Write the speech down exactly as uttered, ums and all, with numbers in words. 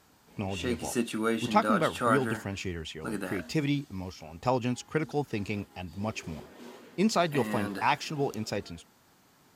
No, shaky situation. We're talking about real differentiators here, like creativity, emotional intelligence, critical thinking, and much more. Inside, you'll find actionable insights and